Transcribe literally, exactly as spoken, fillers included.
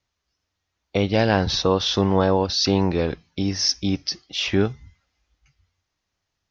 Ella lanzó su nuevo single "Is It You?